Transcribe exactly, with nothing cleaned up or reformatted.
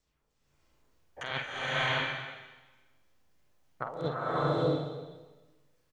เอา